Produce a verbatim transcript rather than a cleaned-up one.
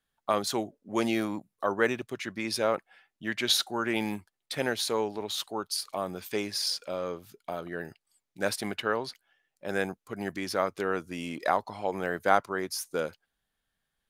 Um, so when you are ready to put your bees out, you're just squirting ten or so little squirts on the face of uh, your nesting materials, and then putting your bees out there. The alcohol in there evaporates, the